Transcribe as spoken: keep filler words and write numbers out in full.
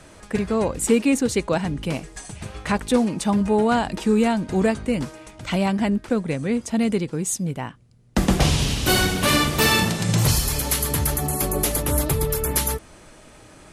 그리고 세계 소식과 함께 각종 정보와 교양, 오락 등 다양한 프로그램을 전해드리고 있습니다.